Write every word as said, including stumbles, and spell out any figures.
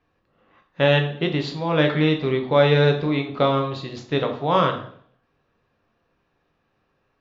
And it is more likely to require two incomes instead of one.